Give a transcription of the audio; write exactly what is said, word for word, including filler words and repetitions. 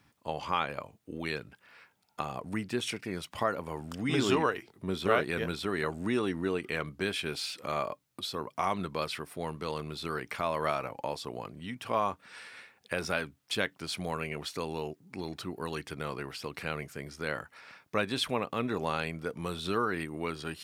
Ohio win. Uh, redistricting is part of a really Missouri, Missouri, right? in yeah. Missouri, a really, really ambitious uh, sort of omnibus reform bill in Missouri. Colorado also won. Utah, as I checked this morning, it was still a little, little too early to know. They were still counting things there. But I just want to underline that Missouri was a